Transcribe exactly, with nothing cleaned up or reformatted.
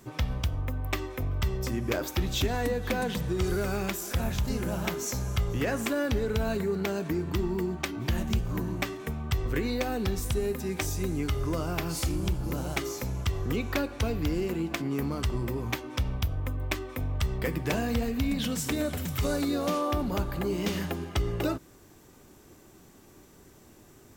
Тебя встречая каждый раз, каждый раз я замираю на бегу, на бегу. В реальность этих синих глаз, синих глаз никак поверить не могу. Когда я вижу свет в твоем окне, то